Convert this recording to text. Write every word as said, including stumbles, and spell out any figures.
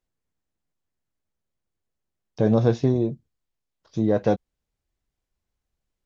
Entonces no sé si, si ya te...